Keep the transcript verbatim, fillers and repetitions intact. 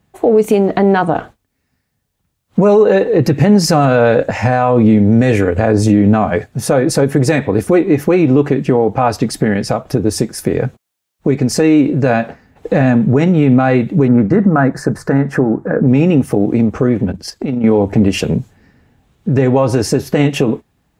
or within another? Well, it depends uh, how you measure it, as you know. So, so for example, if we, if we look at your past experience up to the sixth sphere, we can see that um, when you made, when you did make substantial, uh, meaningful improvements in your condition, there was a substantial